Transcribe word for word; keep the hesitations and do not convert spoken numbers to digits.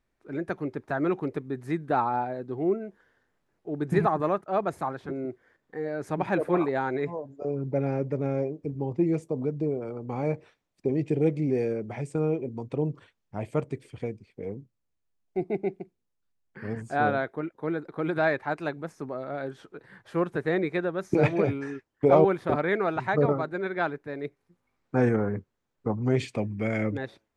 اللي انت كنت بتعمله كنت بتزيد ع- دهون وبتزيد عضلات، اه بس علشان آه، صباح الفل بصراحة يعني. اه ده انا ده انا المواطير يا اسطى بجد معايا في تنمية الرجل، بحس ان انا البنطلون هيفرتك في خادي، فاهم؟ بس لا لا، كل كل كل ده هيتحط لك، بس بقى ش- شورت تاني كده بس اول في الاول. اول شهرين ولا حاجة، وبعدين نرجع للتاني. ايوه ايوه. طب ماشي. طب آه، ماشي.